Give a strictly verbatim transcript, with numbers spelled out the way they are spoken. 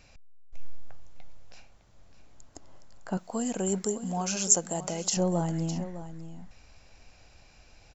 какой рыбы можешь загадать желание